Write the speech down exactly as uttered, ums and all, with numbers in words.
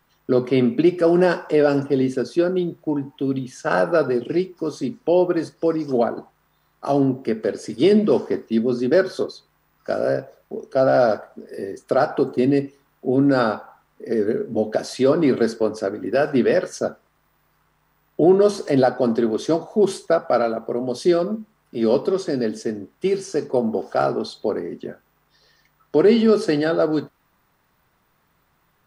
lo que implica una evangelización inculturizada de ricos y pobres por igual, aunque persiguiendo objetivos diversos. Cada, cada eh, estrato tiene una eh, vocación y responsabilidad diversa. Unos en la contribución justa para la promoción y otros en el sentirse convocados por ella. Por ello, señala